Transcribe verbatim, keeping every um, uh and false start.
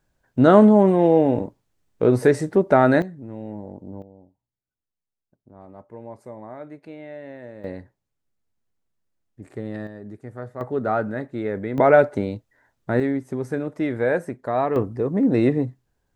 Não, no, no- eu não sei se tu tá, né? No, no- na, na promoção lá de quem é, de quem é, de quem faz faculdade, né? Que é bem baratinho. Mas se você não tivesse, caro, Deus me livre.